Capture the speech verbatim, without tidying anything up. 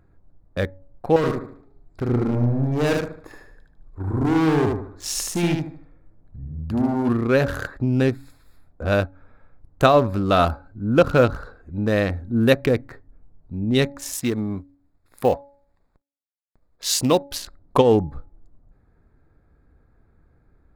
Kortert Russi Durechne Tavla Luchach ne Lekek Niexim Fo Snops Kolb